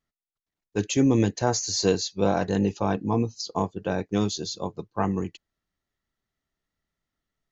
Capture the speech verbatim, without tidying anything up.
The tumor metastases were identified months after diagnosis of the primary tumor.